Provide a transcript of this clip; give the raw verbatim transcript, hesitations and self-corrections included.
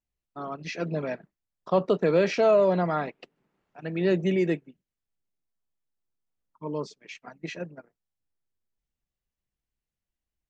انا ما عنديش ادنى مانع. خطط يا باشا وانا معاك. انا من ايدك دي لايدك دي. خلاص ماشي، ما عنديش ادنى مانع.